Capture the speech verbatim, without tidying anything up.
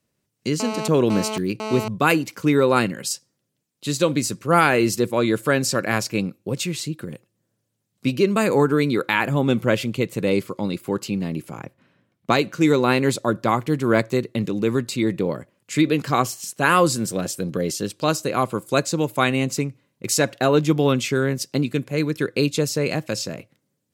isn't a total mystery with Bite clear aligners. Just don't be surprised if all your friends start asking, what's your secret? Begin by ordering your at-home impression kit today for only fourteen ninety-five dollars. Bite clear aligners are doctor-directed and delivered to your door. Treatment costs thousands less than braces, plus they offer flexible financing, accept eligible insurance, and you can pay with your H S A F S A.